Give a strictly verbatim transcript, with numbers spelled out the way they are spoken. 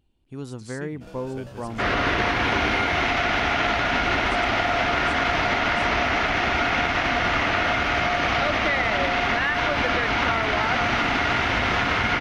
He was a very bold brown man.